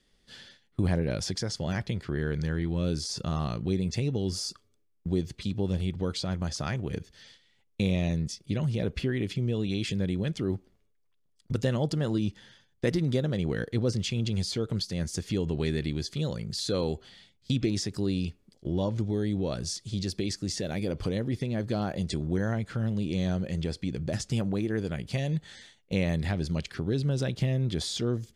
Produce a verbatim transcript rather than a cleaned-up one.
who had a successful acting career, and there he was uh, waiting tables with people that he'd worked side by side with. And, you know, he had a period of humiliation that he went through, but then ultimately that didn't get him anywhere. It wasn't changing his circumstance to feel the way that he was feeling. So he basically loved where he was. He just basically said, I got to put everything I've got into where I currently am and just be the best damn waiter that I can and have as much charisma as I can, just serve